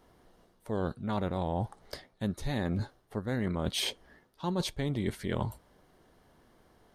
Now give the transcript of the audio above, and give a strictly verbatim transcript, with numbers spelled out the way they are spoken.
for not at all, and ten for very much. How much pain do you feel?